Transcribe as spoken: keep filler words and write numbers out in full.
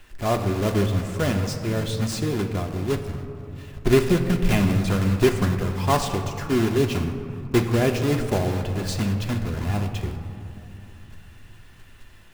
godly lovers and friends, they are sincerely godly with them. But if their companions are indifferent or hostile to true religion, they gradually fall into the same temper and attitude.